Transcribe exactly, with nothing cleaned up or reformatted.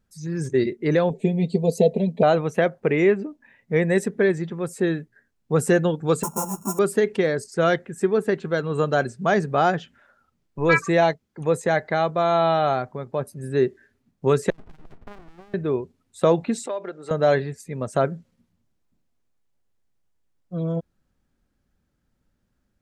dizer, ele é um filme que você é trancado, você é preso, e nesse presídio você você não você come o que você quer. Só que se você estiver nos andares mais baixos, você a- você acaba, como é que eu posso dizer? Você acaba só o que sobra dos andares de cima, sabe? Hum,